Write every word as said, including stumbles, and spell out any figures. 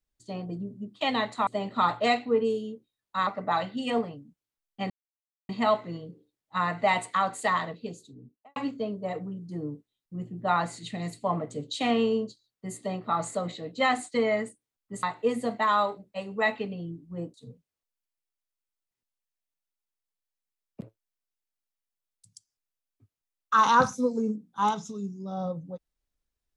understand that you, you cannot talk thing called equity, talk about healing and helping uh, that's outside of history. Everything that we do with regards to transformative change, this thing called social justice, this is about a reckoning with you. I absolutely, I absolutely love what